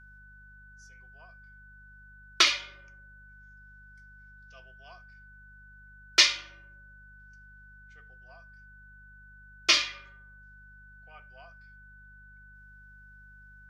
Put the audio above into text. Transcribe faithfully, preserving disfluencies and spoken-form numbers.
Single block. Double block. Triple block. Quad block.